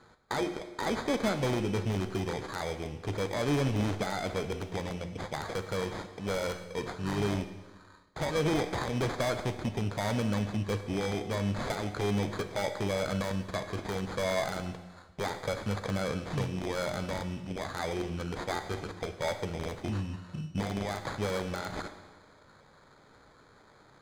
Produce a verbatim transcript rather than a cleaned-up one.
I I still can't believe that this movie predates Halloween, because everyone used that as like the beginning of the slasher curse, where it's really, technically it kind of starts with Keeping Calm in nineteen fifty-eight, then Psycho makes it popular, and then Texas Chainsaw and Black Christmas come out in the same year, and then you know, Halloween and the slashers just take off in the eighties. Mm-hmm. Maniacs wearing masks.